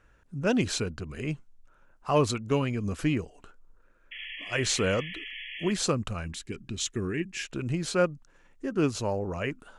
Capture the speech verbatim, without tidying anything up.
Then he said to me, "How's it going in the field?" I said, "We sometimes get discouraged," and he said, "It is all right.